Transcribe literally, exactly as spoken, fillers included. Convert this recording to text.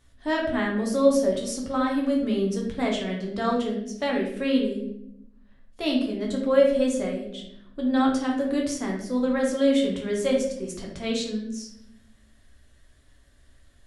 Her plan was also to supply him with means of pleasure and indulgence very freely, thinking that a boy of his age would not have the good sense or the resolution to resist these temptations.